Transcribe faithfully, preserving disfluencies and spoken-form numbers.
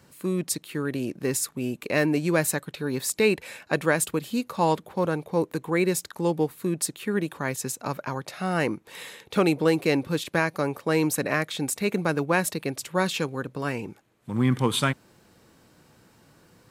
food security this week, and the U S Secretary of State addressed what he called, quote unquote, the greatest global food security crisis of our time. Tony Blinken pushed back on claims that actions taken by the West against Russia were to blame. When we impose sanctions,